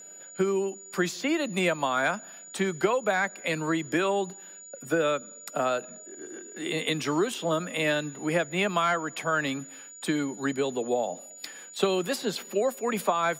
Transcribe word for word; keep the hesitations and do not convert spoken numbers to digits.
who preceded Nehemiah to go back and rebuild the uh, in, in Jerusalem, and we have Nehemiah returning to rebuild the wall. So this is four forty-five